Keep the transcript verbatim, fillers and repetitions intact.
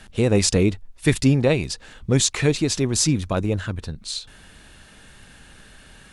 Here they stayed fifteen days, most courteously received by the inhabitants.